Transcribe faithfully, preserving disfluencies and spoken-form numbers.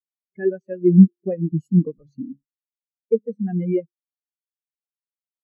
fiscal va a ser de un cuarenta y cinco por ciento. Esta es una medida